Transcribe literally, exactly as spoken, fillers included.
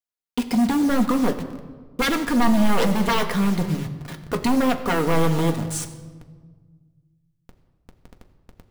It can do no good. Let him come on here and be very kind to me, but do not go away and leave us.